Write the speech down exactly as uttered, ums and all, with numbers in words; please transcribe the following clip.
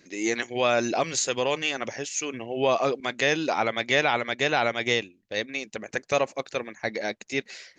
يعني هو الامن السيبراني انا بحسه ان هو مجال على مجال على مجال على مجال، فاهمني؟ انت محتاج تعرف اكتر من حاجه كتير.